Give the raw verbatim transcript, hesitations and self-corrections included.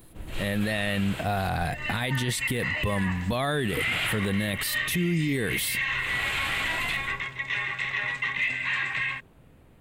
And then uh, I just get bombarded for the next two years.